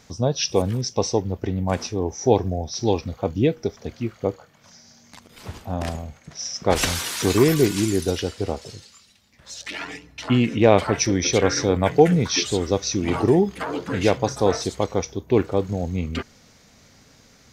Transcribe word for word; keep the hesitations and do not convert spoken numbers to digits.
узнать, что они способны принимать форму сложных объектов, таких как, скажем, турели или даже операторы. И я хочу еще раз напомнить, что за всю игру я поставил себе пока что только одно умение.